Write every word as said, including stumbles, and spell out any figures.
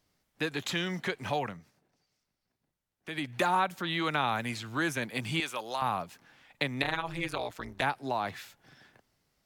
that the tomb couldn't hold him, that he died for you and I, and he's risen, and he is alive. And now he is offering that life